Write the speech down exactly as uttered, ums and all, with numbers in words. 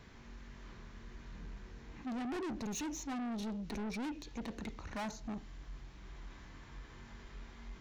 Я буду дружить с вами, жить, дружить, это прекрасно.